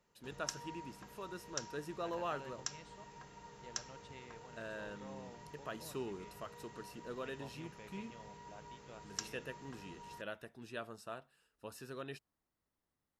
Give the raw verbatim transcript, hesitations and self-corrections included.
Inventasse a rir e disse, foda-se, mano, tu és igual ao Hardwell. Um, epá, e sou, eu de facto sou parecido. Agora era giro que... Mas isto é tecnologia, isto era a tecnologia a avançar. Vocês agora neste